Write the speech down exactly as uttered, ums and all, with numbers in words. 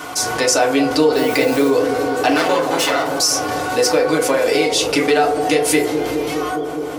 Because I've been told that you can do a number of push-ups. That's quite good for your age. Keep it up, get fit.